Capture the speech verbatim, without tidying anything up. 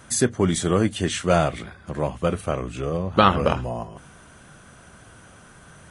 رئیس پلیس راه کشور راهبر فرارجا همراه ما.